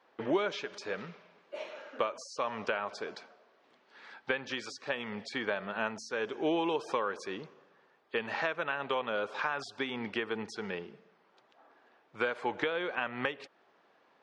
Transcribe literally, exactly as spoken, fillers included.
worshipped him, but some doubted. Then Jesus came to them and said, "All authority in heaven and on earth has been given to me. Therefore go and make